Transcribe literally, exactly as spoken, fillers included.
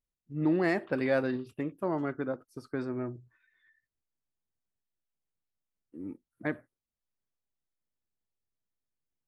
Não é, tá ligado? A gente tem que tomar mais cuidado com essas coisas mesmo. É,